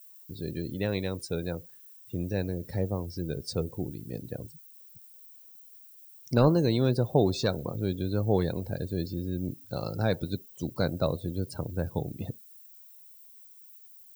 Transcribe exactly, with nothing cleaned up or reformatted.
所以就一辆一辆车这样停在那个开放式的车库里面这样子。然后那个因为是后巷嘛，所以就是后阳台，所以其实呃它也不是主干道，所以就藏在后面。